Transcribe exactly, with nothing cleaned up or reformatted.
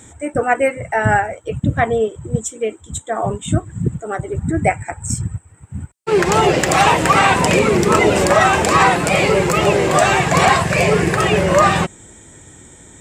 তাই তোমাদের একটুখানি মিছিলের কিছুটা অংশ তোমাদের একটু দেখাচ্ছি।